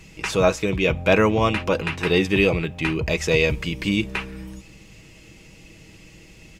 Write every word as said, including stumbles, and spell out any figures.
so that's going to be a better one. But in today's video I'm going to do X A M P P.